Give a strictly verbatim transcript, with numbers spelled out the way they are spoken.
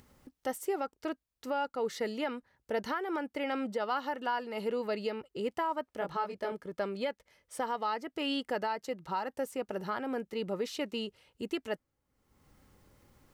तस्य वक्तृत्वकौशल्यं प्रधानमन्त्रिणं जवाहरलाल् नेहरू वर्यम् एतावत् प्रभावितं कृतं यत् सः वाजपेयी कदाचित् भारतस्य प्रधानमन्त्री भविष्यति इति प्र